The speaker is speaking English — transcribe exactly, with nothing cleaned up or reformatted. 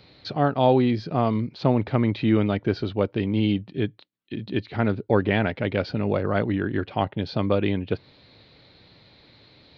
aren't always um, someone coming to you and like, this is what they need. It, it it's kind of organic, I guess, in a way, right? Where you're, you're talking to somebody and it just